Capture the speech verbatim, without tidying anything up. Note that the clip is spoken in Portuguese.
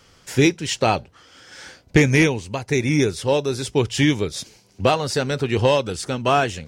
feito estado. Pneus, baterias, rodas esportivas, balanceamento de rodas, cambagem,